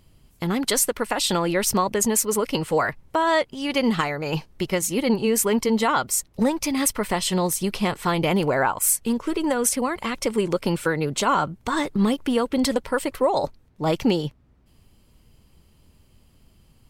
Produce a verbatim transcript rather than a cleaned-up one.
And I'm just the professional your small business was looking for. But you didn't hire me because you didn't use LinkedIn Jobs. LinkedIn has professionals you can't find anywhere else, including those who aren't actively looking for a new job, but might be open to the perfect role, like me.